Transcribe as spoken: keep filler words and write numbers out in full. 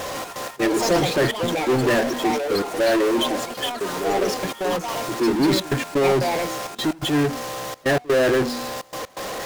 And some sections in that particular evaluation include research goals, procedure, apparatus,